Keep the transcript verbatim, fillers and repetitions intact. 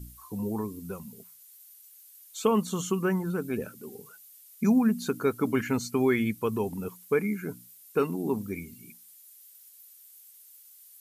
хмурых домов. Солнце сюда не заглядывало, и улица, как и большинство ей подобных в Париже, тонула в грязи.